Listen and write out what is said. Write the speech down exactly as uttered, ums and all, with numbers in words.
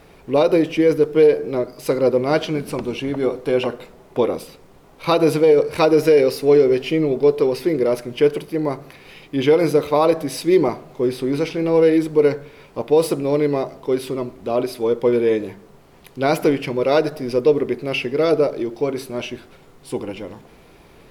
Vladajući S D P na, sa gradonačelnicom doživio težak poraz. H D Z je osvojio većinu u gotovo svim gradskim četvrtima i želim zahvaliti svima koji su izašli na ove izbore, a posebno onima koji su nam dali svoje povjerenje. Nastavit ćemo raditi za dobrobit našeg grada i u korist naših sugrađana.